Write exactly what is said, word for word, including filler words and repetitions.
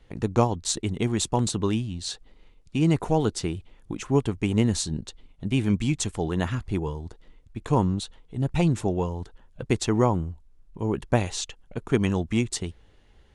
the gods in irresponsible ease, the inequality which would have been innocent and even beautiful in a happy world becomes, in a painful world, a bitter wrong, or at best, a criminal beauty.